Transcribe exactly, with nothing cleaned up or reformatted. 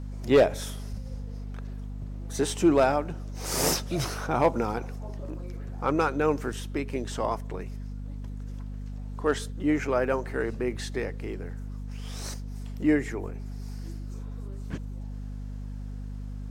Yes. Is this too loud? I hope not. I'm not known for speaking softly. Of course, usually I don't carry a big stick either. Usually.